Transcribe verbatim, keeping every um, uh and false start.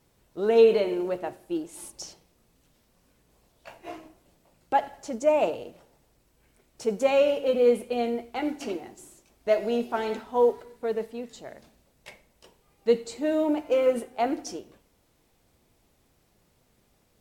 laden with a feast. But today, today it is in emptiness that we find hope for the future. The tomb is empty.